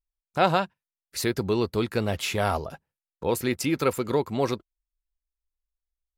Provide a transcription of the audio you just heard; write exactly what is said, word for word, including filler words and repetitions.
Ага, все это было только начало. После титров игрок может